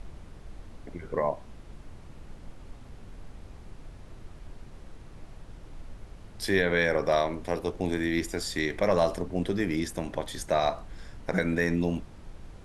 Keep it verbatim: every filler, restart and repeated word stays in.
Il Pro. Sì, è vero, da un certo punto di vista sì, però dall'altro punto di vista un po' ci sta rendendo un